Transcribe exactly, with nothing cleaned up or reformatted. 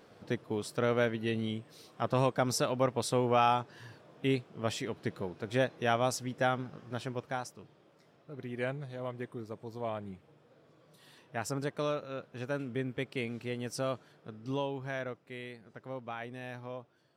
optiku, strojové vidění a toho, kam se obor posouvá i vaší optikou. Takže já vás vítám v našem podcastu. Dobrý den, já vám děkuji za pozvání. Já jsem řekl, že ten bin picking je něco dlouhé roky, takového bájného,